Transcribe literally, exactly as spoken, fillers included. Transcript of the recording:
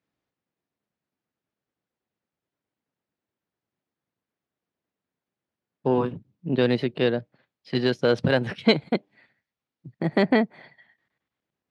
Uy, yo ni siquiera. Sí, yo estaba esperando que